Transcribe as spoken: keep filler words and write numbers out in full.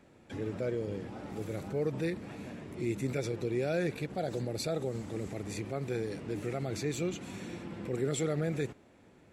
Secretario de, de Transporte y distintas autoridades, que es para conversar con, con los participantes de, del programa Accesos, porque no solamente